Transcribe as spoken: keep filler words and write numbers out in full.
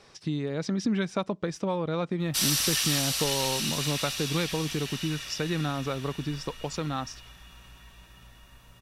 Ja si myslím, že sa to pestovalo relatívne úspešne, ako možno tak v tej druhej polovici roku tisícdeväťstosedemnásť a v roku tisícdeväťstoosemnásť.